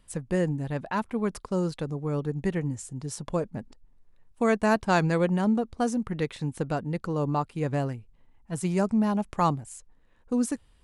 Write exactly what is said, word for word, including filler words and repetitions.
have been that have afterwards closed on the world in bitterness and disappointment. For at that time there were none but pleasant predictions about Niccolo Machiavelli, as a young man of promise, who was a